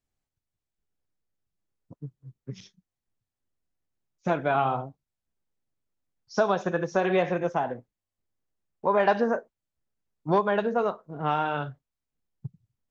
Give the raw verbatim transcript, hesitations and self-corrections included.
Sir पे हाँ। सब हंस रहे थे, सर भी हंस रहे थे सारे। वो मैडम से वो मैडम से सब हाँ।